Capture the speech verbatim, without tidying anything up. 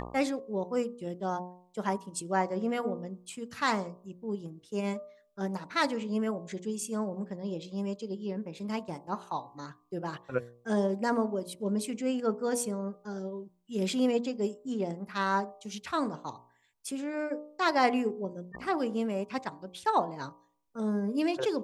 但是我会觉得就还挺奇怪的，因为我们去看一部影片，呃，哪怕就是因为我们是追星，我们可能也是因为这个艺人本身他演得好嘛，对吧？呃，那么我我们去追一个歌星，呃，也是因为这个艺人他就是唱得好。其实大概率我们不太会因为她长得漂亮，嗯，因为这个